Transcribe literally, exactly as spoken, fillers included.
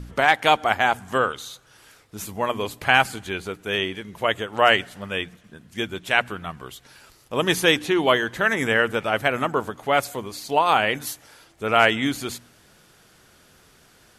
back up a half verse. This is one of those passages that they didn't quite get right when they did the chapter numbers. Now, let me say, too, while you're turning there, that I've had a number of requests for the slides that I use this